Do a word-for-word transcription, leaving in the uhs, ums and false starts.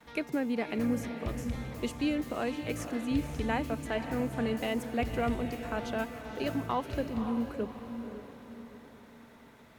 gibt's mal wieder eine Musikbox. Wir spielen für euch exklusiv die Live-Aufzeichnungen von den Bands Black Drum und Departure bei ihrem Auftritt im Jugendclub.